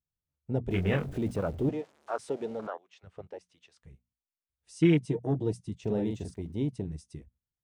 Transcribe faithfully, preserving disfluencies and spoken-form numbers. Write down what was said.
Например, к литературе, особенно научно-фантастической. Все эти области человеческой деятельности